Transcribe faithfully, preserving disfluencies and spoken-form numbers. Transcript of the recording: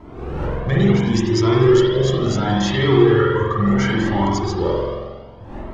Many of these designers also design shareware or commercial fonts as well.